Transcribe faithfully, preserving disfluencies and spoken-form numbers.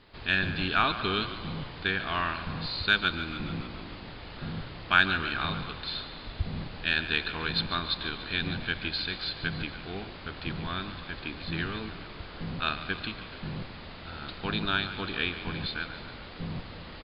And the output, there are seven binary outputs, and they correspond to pin fifty-six, fifty-four, fifty-one, fifty, uh, fifty, uh, forty-nine, forty-eight, forty-seven.